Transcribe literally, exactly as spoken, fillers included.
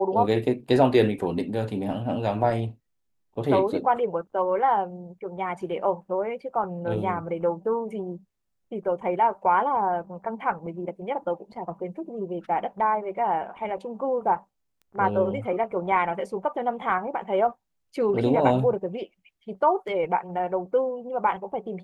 Ồ, đúng Ở không? cái cái cái dòng tiền mình ổn định cơ thì mình hẵng hẵng dám vay, có Tớ thể thì dự- quan điểm của tớ là kiểu nhà chỉ để ở thôi ấy, chứ còn nhà ừ, mà để đầu tư thì thì tớ thấy là quá là căng thẳng, bởi vì là thứ nhất là tớ cũng chả có kiến thức gì về cả đất đai với cả hay là chung cư cả, mà tớ thì ừ, thấy là kiểu nhà nó sẽ xuống cấp theo năm tháng ấy, bạn thấy không? Trừ ừ, khi đúng là bạn rồi. mua được cái vị thì tốt để bạn à, đầu tư, nhưng mà bạn cũng phải tìm